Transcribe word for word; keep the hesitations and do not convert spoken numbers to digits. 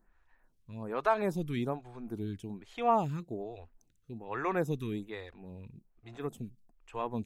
어, 여당에서도 이런 부분들을 좀 희화하고 뭐 언론에서도 이게 뭐 민주노총 조합은